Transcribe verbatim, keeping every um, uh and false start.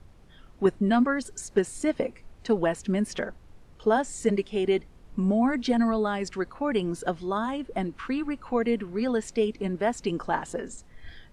with numbers specific to Westminster, plus syndicated more generalized recordings of live and pre-recorded real estate investing classes,